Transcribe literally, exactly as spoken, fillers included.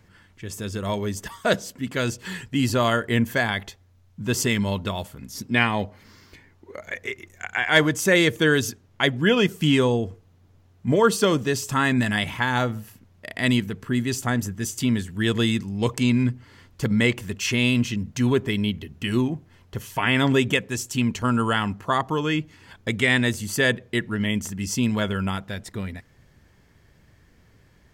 just as it always does, because these are, in fact, the same old Dolphins. Now, I would say if there is, I really feel more so this time than I have any of the previous times that this team is really looking to make the change and do what they need to do to finally get this team turned around properly. Again, as you said, it remains to be seen whether or not that's going to